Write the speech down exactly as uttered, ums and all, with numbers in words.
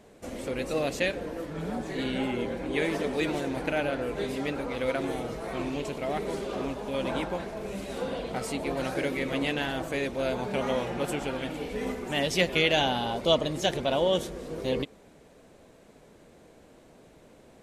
Sobre todo ayer, y, y hoy lo pudimos demostrar al rendimiento que logramos con mucho trabajo, con todo el equipo. Así que bueno, espero que mañana Fede pueda demostrar lo, lo suyo también. Me decías que era todo aprendizaje para vos.